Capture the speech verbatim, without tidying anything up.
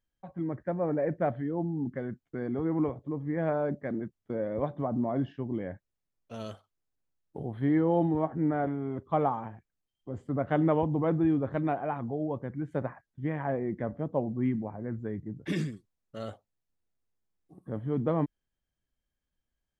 رحت المكتبة لقيتها في يوم كانت اليوم اللي رحت له فيها كانت رحت بعد مواعيد الشغل يعني. اه. وفي يوم رحنا القلعة، بس دخلنا برضه بدري ودخلنا القلعة جوه، كانت لسه تحت فيها، كان فيها توضيب وحاجات زي كده. اه. كان في قدامها